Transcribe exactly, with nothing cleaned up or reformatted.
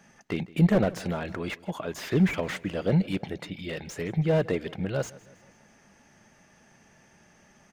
Den internationalen Durchbruch als Filmschauspielerin ebnete ihr im selben Jahr David Millers